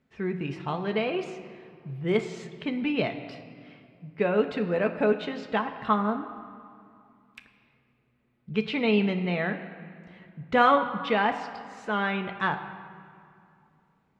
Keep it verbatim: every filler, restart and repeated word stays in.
through these holidays, this can be it. Go to widow coaches dot com, get your name in there. Don't just sign up.